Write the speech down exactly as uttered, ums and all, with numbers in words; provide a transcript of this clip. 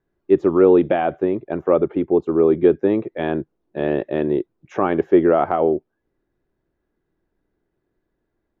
it's a really bad thing, and for other people it's a really good thing, and and, and it, trying to figure out how